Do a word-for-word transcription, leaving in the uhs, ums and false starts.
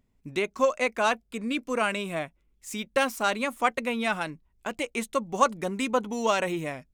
ਦੇਖੋ ਇਹ ਕਾਰ ਕਿੰਨੀ ਪੁਰਾਣੀ ਹੈ। ਸੀਟਾਂ ਸਾਰੀਆਂ ਫਟ ਗਈਆਂ ਹਨ ਅਤੇ ਇਸ ਤੋਂ ਬਹੁਤ ਗੰਦੀ ਬਦਬੂ ਆ ਰਹੀ ਹੈ।